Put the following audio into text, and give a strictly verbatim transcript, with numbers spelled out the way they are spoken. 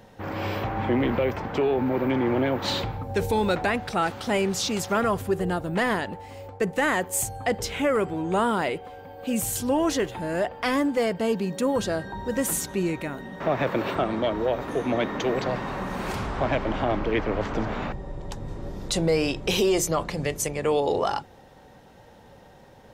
whom we both adore more than anyone else. The former bank clerk claims she's run off with another man, but that's a terrible lie. He's slaughtered her and their baby daughter with a spear gun. I haven't harmed my wife or my daughter. I haven't harmed either of them. To me, he is not convincing at all.